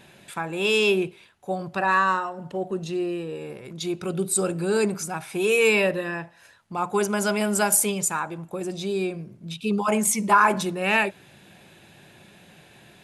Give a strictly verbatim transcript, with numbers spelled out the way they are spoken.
Falei, comprar um pouco de, de produtos orgânicos na feira, uma coisa mais ou menos assim, sabe? Uma coisa de, de quem mora em cidade, né?